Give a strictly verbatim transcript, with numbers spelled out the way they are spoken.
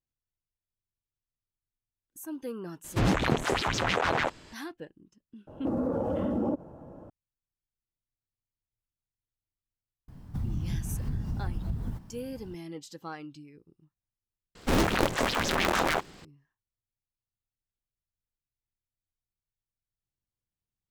Something not so happened. Yes, I did manage to find you.